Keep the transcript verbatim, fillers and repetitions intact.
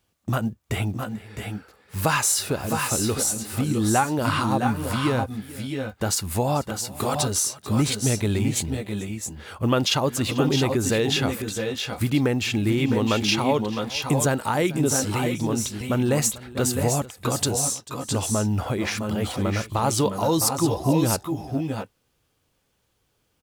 Man denkt, man denkt, was für ein was Verlust. Für ein Wie lange, Wie haben, lange wir haben wir das Wort, das Wort Gottes, Gottes nicht mehr gelesen. Nicht mehr gelesen. Und man schaut sich man um, in der Gesellschaft, um in der Gesellschaft, wie die Menschen leben. Die Menschen und, man schaut und man schaut in sein eigenes in sein Leben und Leben man lässt und man das lässt Wort das Gottes, Gottes nochmal neu noch sprechen. Man war so man ausgehungert. War so ausgehungert.